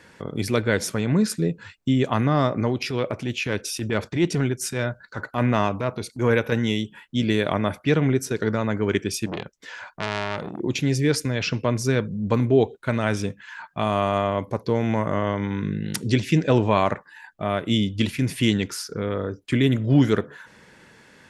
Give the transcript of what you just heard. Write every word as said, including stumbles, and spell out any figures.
излагает свои мысли, и она научила отличать себя в третьем лице, как она, да, то есть говорят о ней, или она в первом лице, когда она говорит о себе. А, Очень известная шимпанзе Бонбо Канази, а, потом ам, дельфин Элвар а, и дельфин Феникс, э, тюлень Гувер.